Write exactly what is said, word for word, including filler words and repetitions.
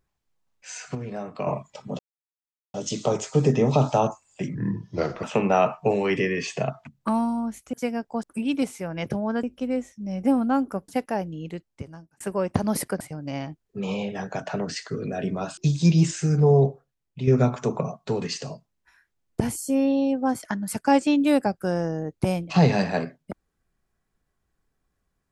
すごいなんか、友達いっぱい作っててよかったっていう、うん、なんか、そんな思い出でした。ああ、素敵がこう、いいですよね。友達的ですね。でもなんか世界にいるってなんかすごい楽しくですよね。ねえ、なんか楽しくなります。イギリスの留学とかどうでした？私は、あの、社会人留学で、はいはいはい。